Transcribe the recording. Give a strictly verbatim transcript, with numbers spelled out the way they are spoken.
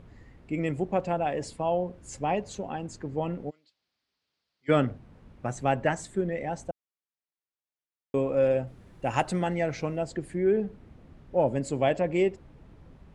gegen den Wuppertaler S V zwei zu eins gewonnen. Und Jörn, was war das für eine erste? Also, äh, da hatte man ja schon das Gefühl, oh, wenn es so weitergeht,